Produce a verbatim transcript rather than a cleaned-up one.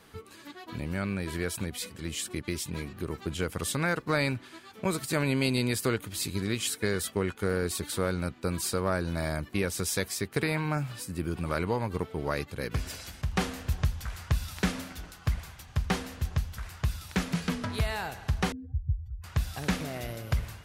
одноименной известной психоделической песни группы Jefferson Airplane. Музыка, тем не менее, не столько психоделическая, сколько сексуально-танцевальная пьеса «Sexy Cream» с дебютного альбома группы White Rabbit.